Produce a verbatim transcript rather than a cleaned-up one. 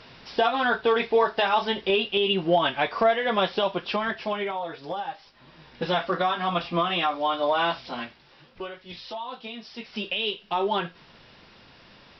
seven hundred thirty-four thousand eight hundred eighty-one dollars. I credited myself with two hundred twenty dollars less because I've forgotten how much money I won the last time. But if you saw game sixty-eight, I won